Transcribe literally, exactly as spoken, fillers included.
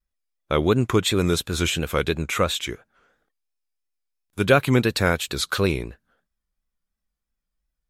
I wouldn't put you in this position if I didn't trust you. The document attached is clean.